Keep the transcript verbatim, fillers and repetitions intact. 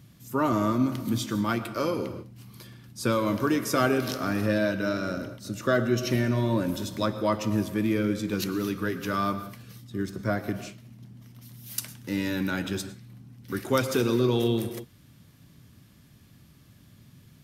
from Mister Mike O. So I'm pretty excited. I had uh, subscribed to his channel and just like watching his videos. He does a really great job. So here's the package. And I just requested a little